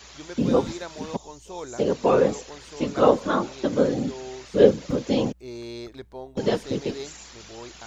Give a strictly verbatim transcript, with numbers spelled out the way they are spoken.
yo me puedo ir a modo consola. Modo consola, Windows, eh, le pongo C M D, me voy